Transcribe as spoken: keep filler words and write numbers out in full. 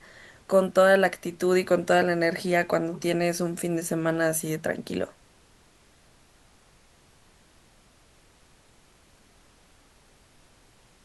con toda la actitud y con toda la energía cuando tienes un fin de semana así de tranquilo.